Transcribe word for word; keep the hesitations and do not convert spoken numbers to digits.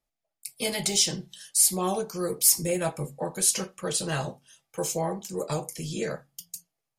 In addition, smaller groups made up of orchestra personnel perform throughout the year.